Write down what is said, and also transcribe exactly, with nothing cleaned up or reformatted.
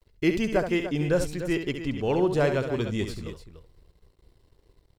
এটি তাকে ইন্ডাস্ট্রিতে একটি বড় জায়গা করে দিয়েছিল।